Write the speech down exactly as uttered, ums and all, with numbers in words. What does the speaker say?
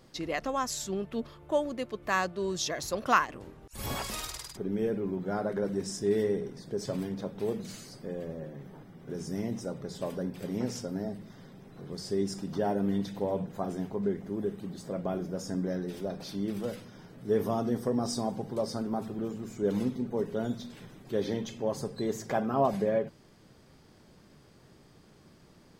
Direto ao assunto com o deputado Gerson Claro. Em primeiro lugar, agradecer especialmente a todos é, presentes, ao pessoal da imprensa, né? Vocês que diariamente co- fazem a cobertura aqui dos trabalhos da Assembleia Legislativa, levando a informação à população de Mato Grosso do Sul. É muito importante que a gente possa ter esse canal aberto.